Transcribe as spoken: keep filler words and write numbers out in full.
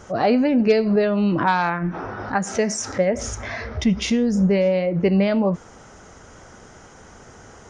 I even gave them uh, a safe space to choose the, the name of